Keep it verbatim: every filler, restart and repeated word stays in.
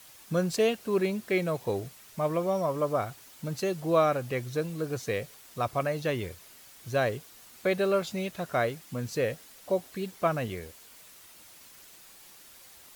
मोनसे टूरिं कैन'खौ माब्लाबा-माब्लाबा मोनसे गुवार डेकजों लोगोसे लाफानाय जायो, जाय पैडलर्सनि थाखाय मोनसे ककपिट बानायो।